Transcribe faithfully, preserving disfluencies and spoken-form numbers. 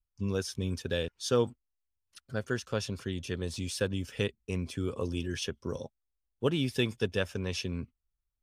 listening today. So my first question for you, Jim, is you said you've hit into a leadership role. What do you think the definition